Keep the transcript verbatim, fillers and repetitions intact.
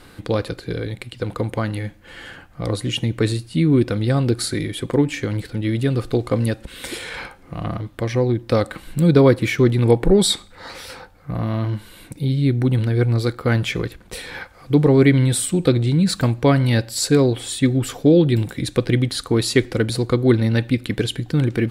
платят какие-то там компании различные позитивы, там Яндексы и все прочее, у них там дивидендов толком нет. Пожалуй, так. Ну и давайте еще один вопрос, и будем, наверное, заканчивать. Доброго времени суток, Денис. Компания Celsius Holding из потребительского сектора безалкогольные напитки. Перспективно ли